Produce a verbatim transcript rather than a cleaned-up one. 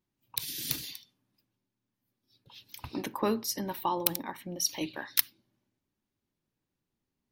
The quotes in the following are from this paper.